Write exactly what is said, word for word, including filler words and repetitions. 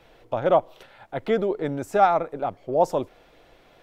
القاهرة أكدوا أن سعر القمح وصل